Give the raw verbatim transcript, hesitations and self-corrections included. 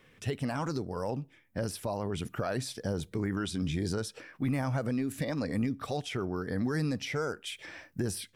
taken out of the world as followers of Christ, as believers in Jesus. We now have a new family, a new culture we're in. We're in the church, this